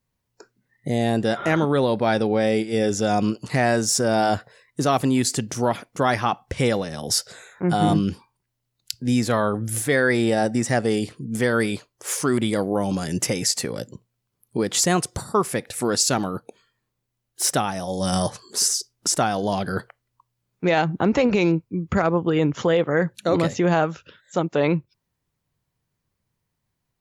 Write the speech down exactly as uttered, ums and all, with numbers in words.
And uh, Amarillo, by the way, is um, has uh, is often used to dry, dry hop pale ales. Mm-hmm. Um, these are very uh, these have a very fruity aroma and taste to it, which sounds perfect for a summer style uh, s- style lager. Yeah, I'm thinking probably in flavor, okay. Unless you have something.